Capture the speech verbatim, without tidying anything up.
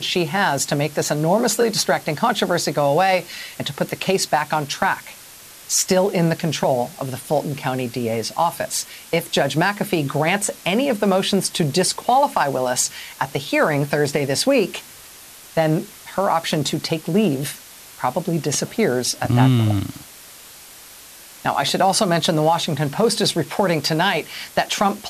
she has to make this enormously distracting controversy go away and to put the case back on track, still in the control of the Fulton County D A's office. If Judge McAfee grants any of the motions to disqualify Willis at the hearing Thursday this week, then her option to take leave probably disappears at that mm. point. Now, I should also mention the Washington Post is reporting tonight that Trump